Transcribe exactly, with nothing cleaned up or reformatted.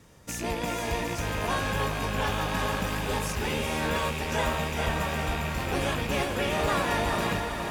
Let's clear up the ground now. We're gonna get real live.